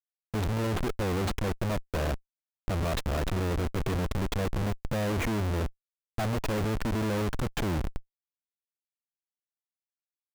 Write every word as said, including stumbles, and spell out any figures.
is nearly always taken up there, and last night he ordered the dinner to be taken up there as usual, and the table to be lowered for two.